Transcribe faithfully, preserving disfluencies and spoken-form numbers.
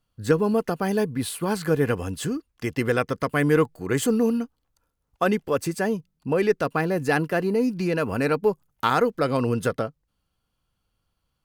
जब म तपाईँलाई विश्वास गरेर भन्छु त्यतिबेला त तपाईँ मेरो कुरै सुन्नुहुन्न अनि पछि चाहिँ मैले तपाईँलाई जानकारी नै दिएन भनेर पो आरोप लगाउनुहुन्छ त।